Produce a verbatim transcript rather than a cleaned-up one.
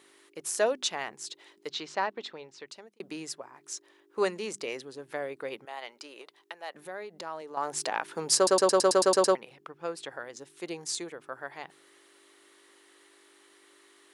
It so chanced that she sat between Sir Timothy Beeswax, who in these days was a very great man indeed, and that very Dolly Longstaff, whom Silverny had proposed to her as a fitting suitor for her hand.